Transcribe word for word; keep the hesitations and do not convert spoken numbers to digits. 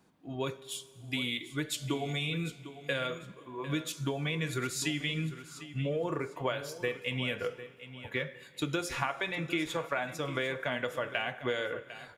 which the which domain uh, which domain is receiving more requests than any other. Okay, so this happened in case of ransomware kind of attack, where